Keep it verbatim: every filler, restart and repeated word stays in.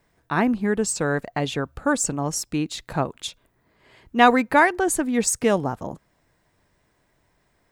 I'm here to serve as your personal speech coach. Now, regardless of your skill level,